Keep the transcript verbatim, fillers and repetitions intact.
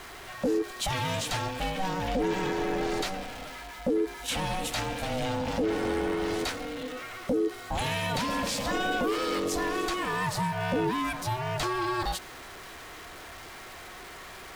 Change my paradigm. Change my paradigm. We watch the